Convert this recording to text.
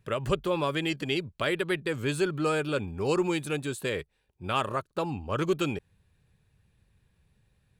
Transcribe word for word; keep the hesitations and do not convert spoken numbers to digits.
ప్రభుత్వం అవినీతిని బయటపెట్టే విజిల్ బ్లోయర్ల నోరు మూయించడం చూస్తే నా రక్తం మరుగుతుంది.